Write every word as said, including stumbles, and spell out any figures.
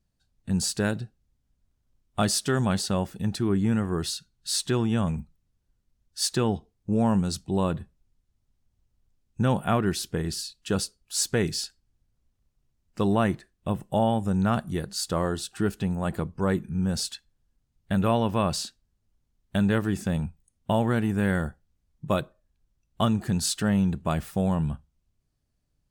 Instead, I stir myself into a universe still young, still warm as blood. No outer space, just space. The light of all the not yet stars drifting like a bright mist, and all of us, and everything already there, but unconstrained by form.